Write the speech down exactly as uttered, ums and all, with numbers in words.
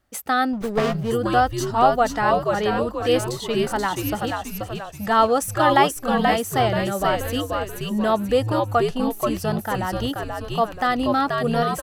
स्थान दुवै विरुद्ध छवटा घरेलु टेस्ट श्रृङ्खलासहित गावस्करलाई उन्नाइस सय नवासी नब्बेको कठिन सिजनका लागि कप्तानीमा पुनर्स्थापित